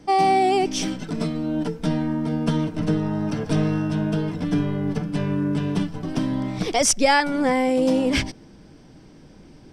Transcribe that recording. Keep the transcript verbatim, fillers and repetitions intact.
It's getting late.